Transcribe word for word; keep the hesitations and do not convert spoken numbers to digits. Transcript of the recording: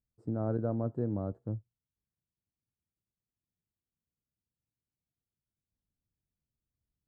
assim, na área da matemática.